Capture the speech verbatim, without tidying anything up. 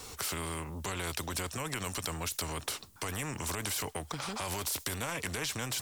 болят и гудят ноги, ну, потому что вот по ним вроде все ок. Uh-huh. А вот спина, и дальше меня начинает